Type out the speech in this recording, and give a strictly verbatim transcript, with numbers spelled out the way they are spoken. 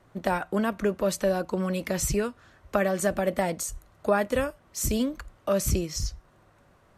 presentar una proposta de comunicació per als apartats quatre, cinc o sis.